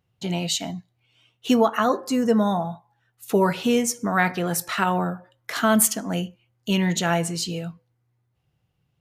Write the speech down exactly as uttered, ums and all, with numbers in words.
imagination. He will outdo them all, for his miraculous power constantly energizes you.